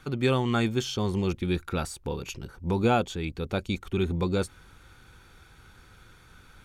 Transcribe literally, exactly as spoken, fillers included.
odbiorą najwyższą z możliwych klas społecznych. Bogacze i to takich, których bogactwo